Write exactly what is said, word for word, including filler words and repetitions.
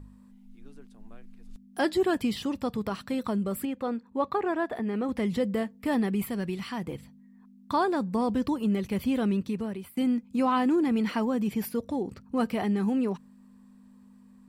أجرت الشرطة تحقيقا بسيطا وقررت أن موت الجدة كان بسبب الحادث. قال الضابط إن الكثير من كبار السن يعانون من حوادث السقوط وكأنهم يح...